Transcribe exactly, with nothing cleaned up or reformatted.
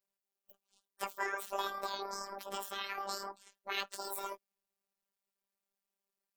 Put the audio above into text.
The false lender named the sounding Marxism.